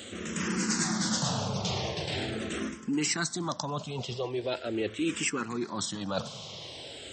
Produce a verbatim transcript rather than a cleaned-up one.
نشست مقامات انتظامی و امنیتی کشورهای آسیای مرکزی